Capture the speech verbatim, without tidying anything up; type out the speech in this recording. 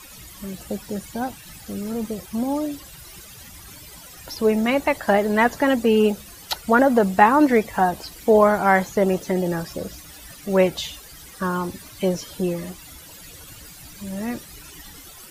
and take this up a little bit more. So we made that cut, and that's going to be one of the boundary cuts for our semitendinosus, which um, is here. All right.